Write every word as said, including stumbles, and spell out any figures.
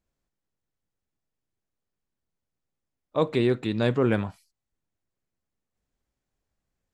Ok, ok, no hay problema.